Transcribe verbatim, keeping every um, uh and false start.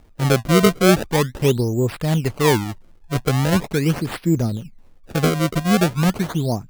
and a beautifully spread table will stand before you with the most delicious food on it, so that you can eat as much as you want.